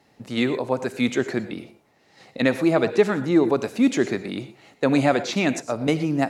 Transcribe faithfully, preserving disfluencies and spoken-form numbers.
view of what the future could be. And if we have a different view of what the future could be, then we have a chance of making that